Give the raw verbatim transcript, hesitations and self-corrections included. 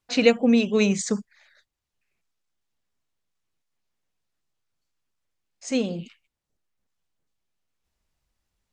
Compartilha comigo isso. Sim,